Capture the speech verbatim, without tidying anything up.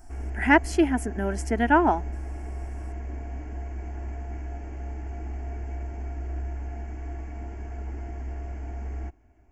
Perhaps she hasn't noticed it at all.